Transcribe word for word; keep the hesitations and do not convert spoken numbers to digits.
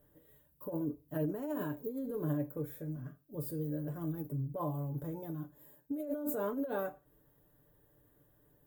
kom, är med i de här kurserna och så vidare. Det handlar inte bara om pengarna. Medan andra